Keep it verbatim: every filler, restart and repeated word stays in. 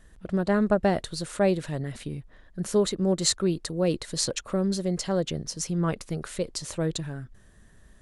but Madame Babette was afraid of her nephew, and thought it more discreet to wait for such crumbs of intelligence as he might think fit to throw to her.